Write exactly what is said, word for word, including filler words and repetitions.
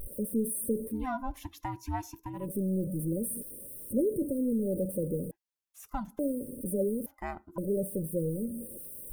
Stopniowo przekształciła się w ten rodzinny biznes. No i pytanie moje do Ciebie. Skąd ta zajawka w ogóle się wzięła?